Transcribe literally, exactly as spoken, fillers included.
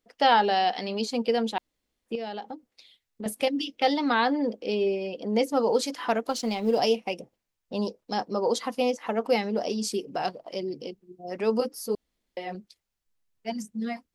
اتفرجت على انيميشن كده، مش عارفه ولا لا. بس كان بيتكلم عن إيه، الناس ما بقوش يتحركوا عشان يعملوا اي حاجه. يعني ما ما بقوش عارفين يتحركوا يعملوا اي شيء بقى. ال- ال- الروبوتس والذكاء الاصطناعي